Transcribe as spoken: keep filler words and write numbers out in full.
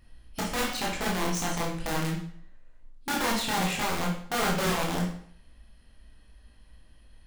If that's your trouble, says Old Pen, you best write a short one, or a good one.